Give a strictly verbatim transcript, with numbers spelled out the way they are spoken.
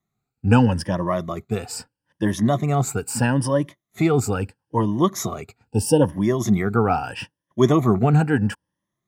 No one's got a ride like this. There's nothing else that sounds like, feels like, or looks like the set of wheels in your garage. With over one hundred twenty